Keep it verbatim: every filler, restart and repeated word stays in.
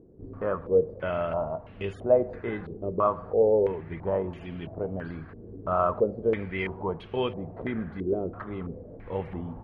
They've got uh, a slight edge above all the guys in the Premier League, uh, considering they've got all the cream de la cream of the